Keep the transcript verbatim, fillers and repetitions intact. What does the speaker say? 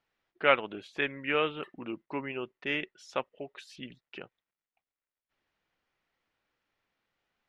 Cadre de symbiose ou de communauté saproxylique.